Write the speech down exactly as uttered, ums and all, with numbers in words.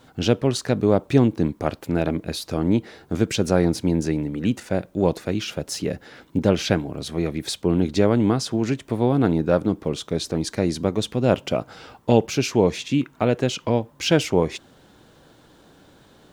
że Polska była piątym partnerem Estonii, wyprzedzając między innymi Litwę, Łotwę i Szwecję. Dalszemu rozwojowi wspólnych działań ma służyć powołana niedawno Polsko-Estońska Izba Gospodarcza. O przyszłości, ale też o przeszłości